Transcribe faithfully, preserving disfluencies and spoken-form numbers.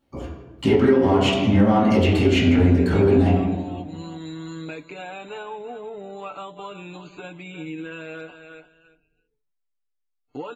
Gabriel launched Neuron Education during the COVID nineteen.